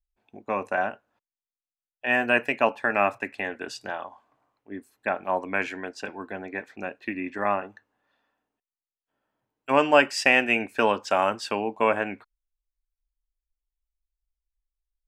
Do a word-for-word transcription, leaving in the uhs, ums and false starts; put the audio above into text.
We'll go with that. And I think I'll turn off the canvas now. We've gotten all the measurements that we're going to get from that two D drawing. No one likes sanding fillets on, so we'll go ahead and